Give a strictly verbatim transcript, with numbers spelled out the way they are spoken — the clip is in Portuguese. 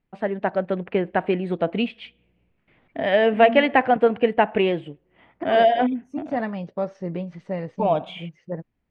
O passarinho tá cantando porque ele tá feliz ou tá triste? É, vai que ele tá cantando porque ele tá preso. Cara, É, sinceramente, posso ser bem sincera assim? Bem Conte. sincera.